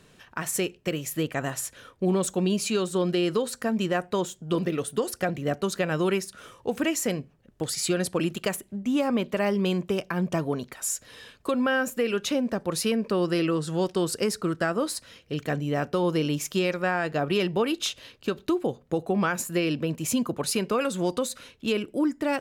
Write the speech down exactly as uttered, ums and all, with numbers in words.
Hace tres décadas, unos comicios donde dos candidatos, donde los dos candidatos ganadores ofrecen posiciones políticas diametralmente antagónicas. Con más del ochenta por ciento de los votos escrutados, el candidato de la izquierda, Gabriel Boric, que obtuvo poco más del veinticinco por ciento de los votos, y el ultra